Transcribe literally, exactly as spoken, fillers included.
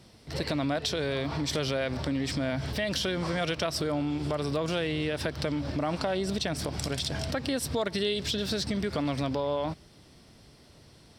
Taktyka na mecz, myślę, że wypełniliśmy w większym wymiarze czasu ją bardzo dobrze i efektem bramka i zwycięstwo wreszcie. Taki jest sport, gdzie i przede wszystkim piłka nożna, bo